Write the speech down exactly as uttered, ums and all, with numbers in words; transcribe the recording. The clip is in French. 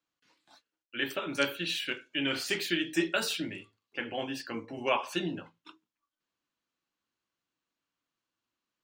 Les femmes affichent une sexualité assumée, qu'elles brandissent comme pouvoir féminin.